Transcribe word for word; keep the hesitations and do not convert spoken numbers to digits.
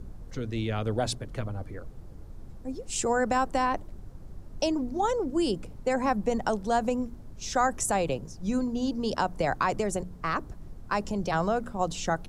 after the, uh, the respite coming up here. Are you sure about that? In one week, there have been eleven shark sightings. You need me up there. I, there's an app I can download called Shark